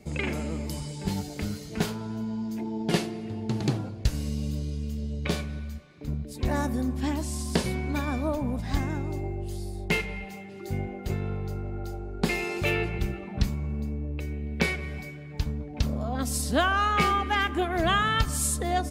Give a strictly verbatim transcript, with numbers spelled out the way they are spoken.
Driving past my old house, oh, I saw that garage sale